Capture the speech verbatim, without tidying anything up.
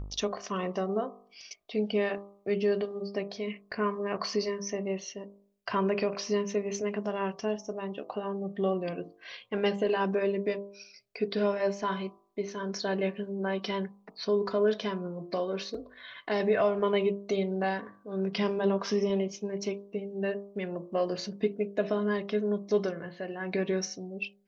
çok faydalı. Çünkü vücudumuzdaki kan ve oksijen seviyesi, kandaki oksijen seviyesi ne kadar artarsa bence o kadar mutlu oluyoruz. Ya mesela böyle bir kötü havaya sahip bir santral yakınındayken, soluk alırken mi mutlu olursun? Ee, bir ormana gittiğinde, o mükemmel oksijeni içinde çektiğinde mi mutlu olursun? Piknikte falan herkes mutludur mesela, görüyorsundur.